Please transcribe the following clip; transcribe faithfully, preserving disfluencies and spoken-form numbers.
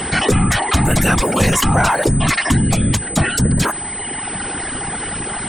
The devil wears Prada.